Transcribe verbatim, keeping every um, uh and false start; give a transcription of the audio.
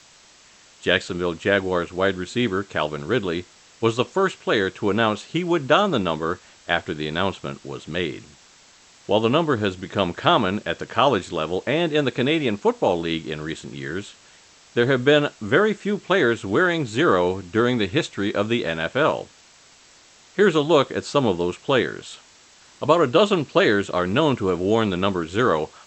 Jacksonville Jaguars wide receiver Calvin Ridley was the first player to announce he would don the number after the announcement was made. While the number has become common at the college level and in the Canadian Football League in recent years, there have been very few players wearing zero during the history of the N F L. Here's a look at some of those players. About a dozen players are known to have worn the number zero,